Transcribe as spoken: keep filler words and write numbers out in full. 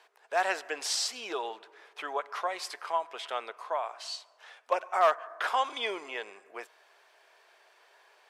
That has been sealed through what Christ accomplished on the cross. But our communion with